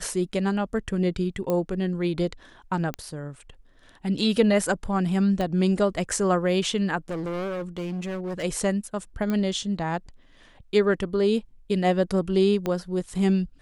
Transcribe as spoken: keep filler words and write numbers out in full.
seeking an opportunity to open and read it unobserved. An eagerness upon him that mingled exhilaration at the lure of danger with a sense of premonition that, irritably, inevitably was with him